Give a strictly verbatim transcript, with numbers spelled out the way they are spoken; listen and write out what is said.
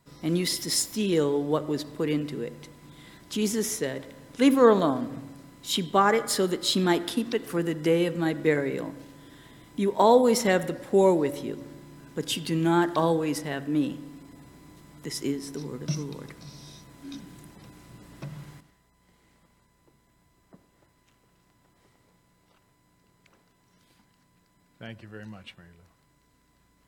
and used to steal what was put into it. Jesus said, "Leave her alone. She bought it so that she might keep it for the day of my burial. You always have the poor with you, but you do not always have me." This is the word of the Lord. Thank you very much, Mary Lou.